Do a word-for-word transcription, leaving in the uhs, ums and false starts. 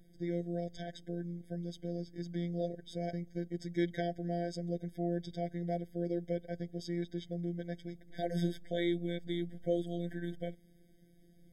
The overall tax burden from this bill is, is being lowered, so I think that it's a good compromise. I'm looking forward to talking about it further, but I think we'll see additional movement next week. How does this play with the proposal introduced by